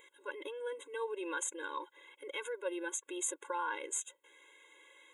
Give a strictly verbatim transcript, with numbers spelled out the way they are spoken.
But in England, nobody must know, and everybody must be surprised.